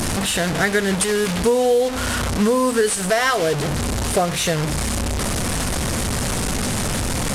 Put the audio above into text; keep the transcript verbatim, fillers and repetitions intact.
function. I'm going to do bool move is valid function.